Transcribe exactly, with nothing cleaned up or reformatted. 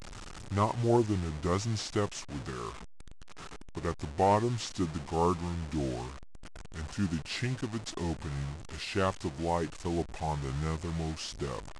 Not more than a dozen steps were there, but at the bottom stood the guardroom door, and through the chink of its opening a shaft of light fell upon the nethermost step.